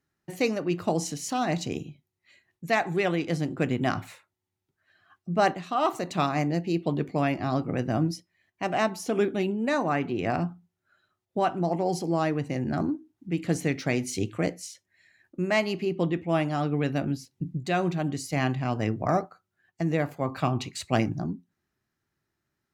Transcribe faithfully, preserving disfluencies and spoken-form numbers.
thing that we call society, that really isn't good enough. But half the time, the people deploying algorithms have absolutely no idea what models lie within them because they're trade secrets. Many people deploying algorithms don't understand how they work and therefore can't explain them.